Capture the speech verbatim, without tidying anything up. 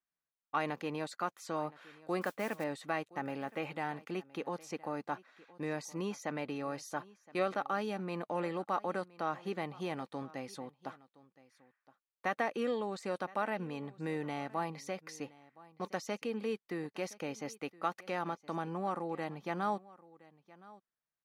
Ainakin jos katsoo, kuinka terveysväittämillä tehdään klikkiotsikoita myös niissä medioissa, joilta aiemmin oli lupa odottaa hiven hienotunteisuutta. Tätä illuusiota paremmin myynee vain seksi, mutta sekin liittyy keskeisesti katkeamattoman nuoruuden ja naut...